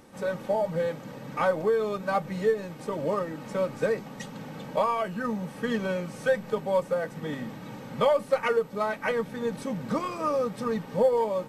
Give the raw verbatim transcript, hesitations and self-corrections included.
To inform him, I will not begin to work today. Are you feeling sick? The boss asked me. No, sir, I replied. I am feeling too good to report